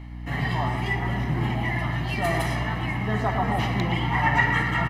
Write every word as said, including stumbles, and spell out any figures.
So there's like a whole field.